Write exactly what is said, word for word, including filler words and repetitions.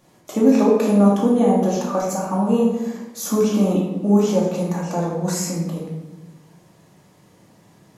Тэгвэл уг кино түүний амьдрал тохиолдсон хамгийн сүүлийн үйл явдлын талаар өгүүлсэн гэнэ.